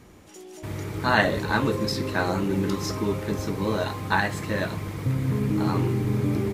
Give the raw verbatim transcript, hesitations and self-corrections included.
Hi, I'm with Mister Cal. I'm the middle school principal at I S K L. Um,